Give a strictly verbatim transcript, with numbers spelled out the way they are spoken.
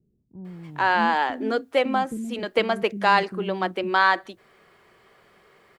Mm, no Ah, no temas, sino temas de cálculo, matemáticas